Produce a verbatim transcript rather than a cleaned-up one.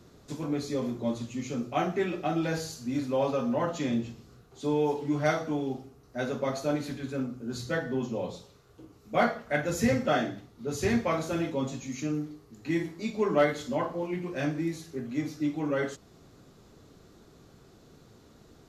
supremacy of the constitution until unless these laws are not changed. So you have to, as a Pakistani citizen, respect those laws. But at the same time, the same Pakistani constitution gives equal rights not only to Ahmadis, it gives equal rights